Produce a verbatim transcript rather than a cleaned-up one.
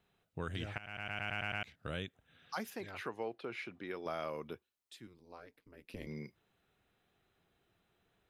where he yeah. had, right? I think yeah. Travolta should be allowed to like making